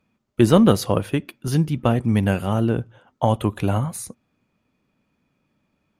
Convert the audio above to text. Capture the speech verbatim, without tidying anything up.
Besonders häufig sind die beiden Minerale Orthoklas